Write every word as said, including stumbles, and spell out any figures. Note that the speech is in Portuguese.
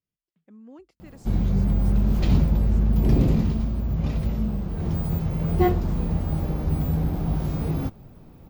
É muito interessante isso.